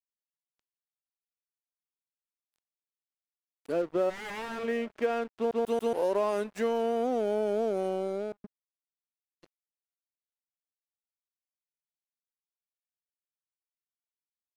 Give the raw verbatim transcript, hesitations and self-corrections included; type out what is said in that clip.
كذلك تخرجون